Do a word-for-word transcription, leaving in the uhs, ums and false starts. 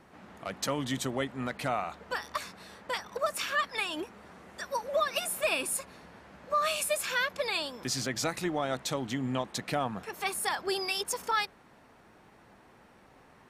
I told you to wait in the car. But... but what's happening? What is this? Why is this happening? This is exactly why I told you not to come. Professor, we need to find...